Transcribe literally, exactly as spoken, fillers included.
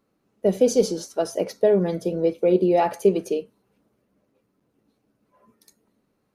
The physicist was experimenting with radioactivity.